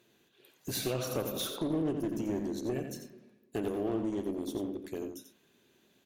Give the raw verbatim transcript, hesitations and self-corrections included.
De slachtoffers koenen de dieders net en de oanlieding is ûnbekend.